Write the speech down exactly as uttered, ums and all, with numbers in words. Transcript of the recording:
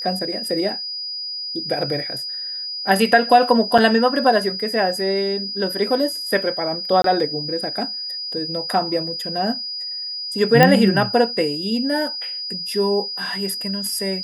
Cansaría, sería dar verjas. Así tal cual, como con la misma preparación que se hacen los frijoles, se preparan todas las legumbres acá. Entonces no cambia mucho nada. Si yo pudiera elegir una Mm, proteína, yo, ay, es que no sé.